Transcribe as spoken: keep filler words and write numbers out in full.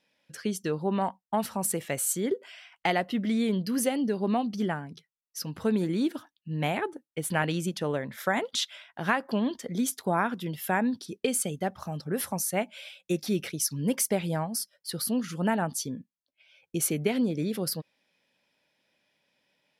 Autrice de romans en français facile, elle a publié une douzaine de romans bilingues. Son premier livre, Merde, It's Not Easy to Learn French, raconte l'histoire d'une femme qui essaye d'apprendre le français et qui écrit son expérience sur son journal intime. Et ses derniers livres sont